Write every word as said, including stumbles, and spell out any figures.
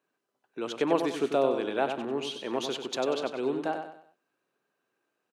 Los que hemos disfrutado del Erasmus hemos escuchado esa pregunta